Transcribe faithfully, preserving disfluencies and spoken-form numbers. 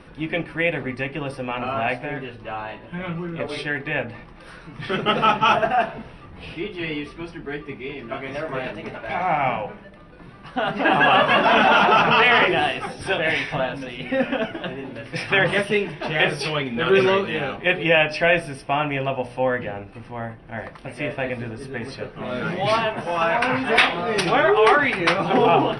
You can create a ridiculous amount of uh, lag there. Just died. It sure did. D J, you're supposed to break the game. Okay, never mind. I think it's back. Ow. Very nice. So, very classy. They're guessing Chad's going nuts right now. It, yeah, it tries to spawn me in level four again before. Alright, let's see if I can do the spaceship. What? What? Where are you? Oh.